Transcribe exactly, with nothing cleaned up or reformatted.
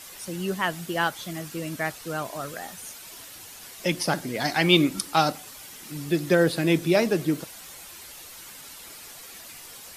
So you have the option of doing GraphQL or REST. Exactly. I, I mean, uh, th there's an A P I that you can